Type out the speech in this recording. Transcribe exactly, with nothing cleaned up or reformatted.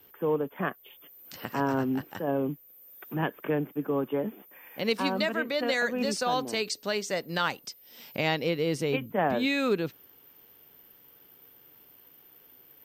all attached. Um, so that's going to be gorgeous. And if you've um, never been there, really this all there. takes place at night. And it is a it beautiful